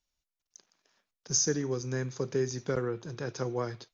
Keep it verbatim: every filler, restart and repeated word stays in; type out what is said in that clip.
The city was named for Daisy Barrett and Etta White.